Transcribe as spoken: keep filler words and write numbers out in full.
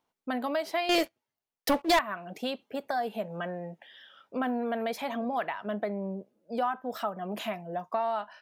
มันก็ไม่ใช่ทุกอย่างที่พี่เตยเห็นมันมันมันไม่ใช่ทั้งหมดอะมันเป็นยอดภูเขาน้ำแข็งแล้วก็